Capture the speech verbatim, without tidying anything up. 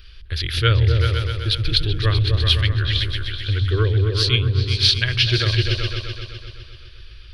As he fell, his pistol dropped from his fingers, and the girl, seeing, snatched it up.